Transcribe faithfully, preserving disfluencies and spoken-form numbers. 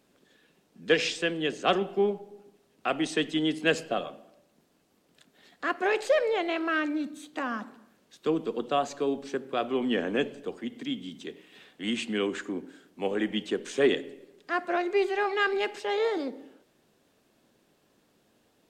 Drž se mě za ruku, aby se ti nic nestalo. A proč se mě nemá nic stát? S touto otázkou překvapilo mě hned to chytrý dítě. Víš, Miloušku, mohli by tě přejet. A proč by zrovna mě přejeli?